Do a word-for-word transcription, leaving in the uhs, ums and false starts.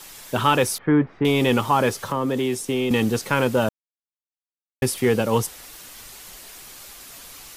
the hottest food scene and the hottest comedy scene and just kind of the atmosphere that also